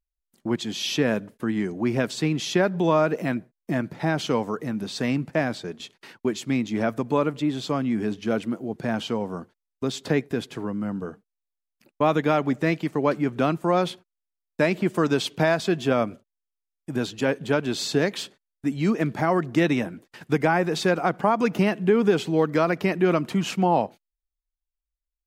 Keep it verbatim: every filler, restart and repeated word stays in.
which is shed for you. We have seen shed blood and, and Passover in the same passage, which means you have the blood of Jesus on you, his judgment will pass over. Let's take this to remember. Father God, we thank you for what you've done for us. Thank you for this passage, um, this Judges six, that you empowered Gideon, the guy that said, I probably can't do this, Lord God. I can't do it. I'm too small.